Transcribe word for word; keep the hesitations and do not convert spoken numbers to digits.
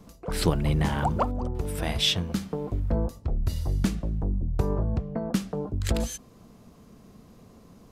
ส่วนในน้ำแฟชั่น